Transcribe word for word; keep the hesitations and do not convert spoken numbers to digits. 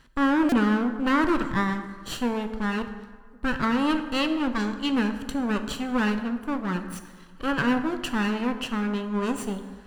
Oh no, not at all, she replied, but I am amiable enough to let you ride him for once, and I will try your charming Lizzie.